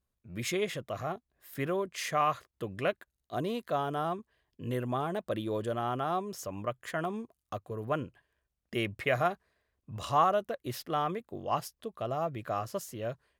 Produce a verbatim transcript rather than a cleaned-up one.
विशेषतः फिरोज़ शाह् तुग्लक् अनेकानां निर्माणपरियोजनानां संरक्षणम् अकुर्वन्, तेभ्यः भारत इस्लामिक् वास्तुकलाविकासस्य